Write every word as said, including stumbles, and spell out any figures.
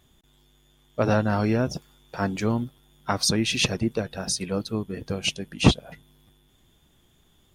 و در نهایت، پنجم، افزایشی شدید در تحصیلات و بهداشت بیشتر.